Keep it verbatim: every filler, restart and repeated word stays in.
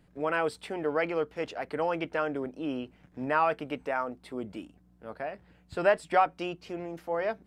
when I was tuned to regular pitch, I could only get down to an E. Now I could get down to a D. Okay? So that's drop D tuning for you.